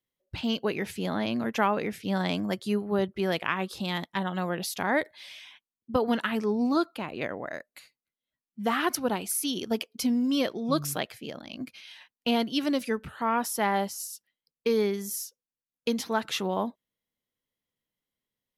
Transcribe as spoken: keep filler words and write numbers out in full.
paint what you're feeling or draw what you're feeling, like you would be like, I can't, I don't know where to start. But when I look at your work, that's what I see. Like, to me, it looks mm-hmm. like feeling. And even if your process is intellectual,